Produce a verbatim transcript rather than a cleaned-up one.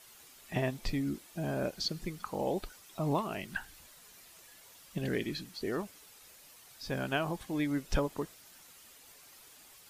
and to uh, something called a line in a radius of zero. So now hopefully we've teleported